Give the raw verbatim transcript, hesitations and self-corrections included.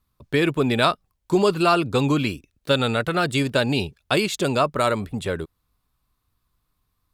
పేరు పొందిన కుముద్లాల్ గంగూలీ తన నటనా జీవితాన్ని అయిష్టంగా ప్రారంభించాడు.